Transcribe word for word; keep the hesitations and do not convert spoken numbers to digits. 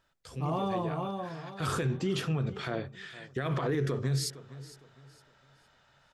同步给他演了，他很低成本的拍，然后把这个短片